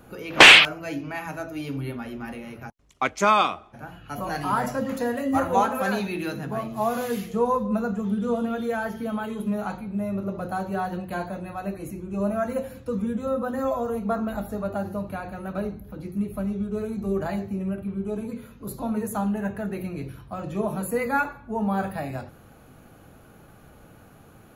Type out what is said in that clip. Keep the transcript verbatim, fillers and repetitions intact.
तो एक हाथ मारूंगा, मैं हंसा तो ये मुझे मारी मारेगा एक हाथ। अच्छा, तो आज का जो चैलेंज है बहुत फनी वीडियो थे भाई, और जो मतलब जो वीडियो होने वाली है आज की हमारी, उसमें आकिब ने मतलब बता दिया आज हम क्या करने वाले, कैसी वीडियो होने वाली है। तो वीडियो में बने, और एक बार मैं आपसे बता देता हूँ क्या करना है भाई। जितनी फनी वीडियो रहेगी, दो ढाई तीन मिनट की वीडियो रहेगी, उसको हम इसे सामने रखकर देखेंगे, और जो हंसेगा वो मार खाएगा।